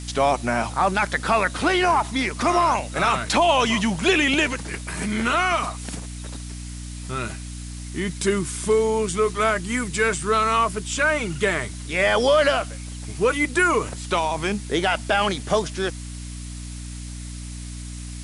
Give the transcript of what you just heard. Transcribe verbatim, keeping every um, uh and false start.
Start now. I'll knock the color clean off you. Come on. And I'll tar you, you lily-livered... Enough! Huh. You two fools look like you've just run off a chain gang. Yeah, what of it? What are you doing? Starving. They got bounty posters